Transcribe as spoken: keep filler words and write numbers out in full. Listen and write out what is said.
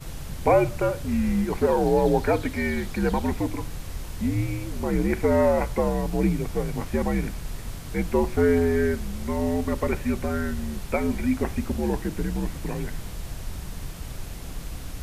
palta y, o sea, o aguacate que, que llamamos nosotros, y mayonesa hasta morir, o sea, demasiada mayonesa. Entonces no me ha parecido tan, tan rico así como los que tenemos nosotros allá.